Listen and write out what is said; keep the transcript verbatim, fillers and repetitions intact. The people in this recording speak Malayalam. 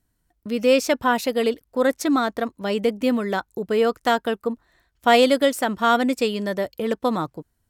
വിദേശഭാഷകളിൽ കുറച്ച് മാത്രം വൈദഗ്ദ്ധ്യമുള്ള ഉപയോക്താക്കൾക്കും ഫയലുകൾ സംഭാവന ചെയ്യുന്നത് എളുപ്പമാക്കും.